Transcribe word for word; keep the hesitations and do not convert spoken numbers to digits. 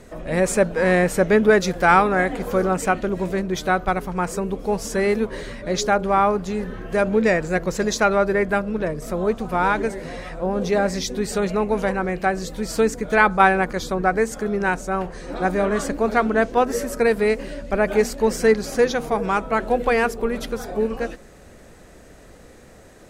Recebendo o edital, né, que foi lançado pelo Governo do Estado para a formação do Conselho Estadual de, de Mulheres, né, Conselho Estadual de Direito das Mulheres. São oito vagas, onde as instituições não governamentais, instituições que trabalham na questão da discriminação, da violência contra a mulher, podem se inscrever para que esse conselho seja formado para acompanhar as políticas públicas.